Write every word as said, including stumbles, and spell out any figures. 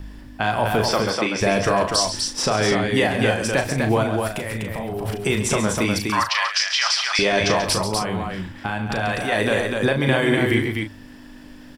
uh, off of some of these airdrops. So yeah, yeah, yeah it's definitely worth, worth getting involved in some of these projects just for the airdrops alone. And uh, yeah, yeah, let me know if you. If you